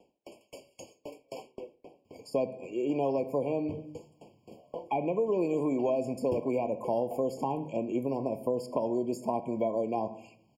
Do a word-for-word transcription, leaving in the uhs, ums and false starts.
So, I, you know, like for him, I never really knew who he was until like we had a call first time. And even on that first call, we were just talking about right now,